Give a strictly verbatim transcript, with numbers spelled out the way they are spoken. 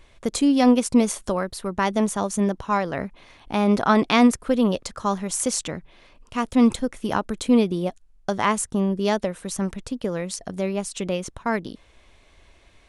The two youngest Miss Thorpes were by themselves in the parlour, and on Anne's quitting it to call her sister, Catherine took the opportunity of asking the other for some particulars of their yesterday's party.